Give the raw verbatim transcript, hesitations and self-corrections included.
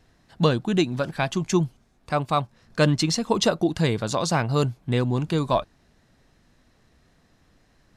Bởi quy định vẫn khá chung chung, theo ông Phong, cần chính sách hỗ trợ cụ thể và rõ ràng hơn nếu muốn kêu gọi